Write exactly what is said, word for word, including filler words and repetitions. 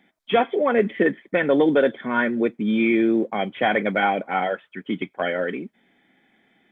Just wanted to spend a little bit of time with you um, chatting about our strategic priorities.